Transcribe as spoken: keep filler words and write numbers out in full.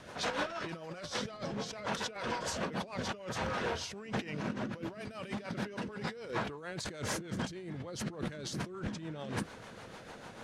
So, you know, when that shot, shot, shot, the clock starts shrinking. But right now, they got to feel pretty good. Durant's got fifteen. Westbrook has thirteen on